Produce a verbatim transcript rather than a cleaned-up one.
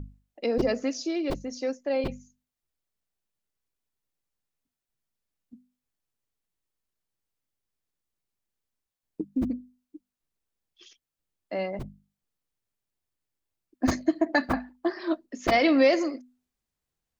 Eu já assisti, já assisti os três. É. Sério mesmo?